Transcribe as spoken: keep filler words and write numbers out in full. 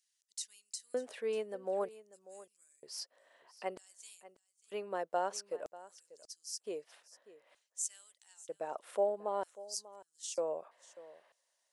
Between two and three in the morning, and and putting my basket on the skiff, sailed about four miles from the shore.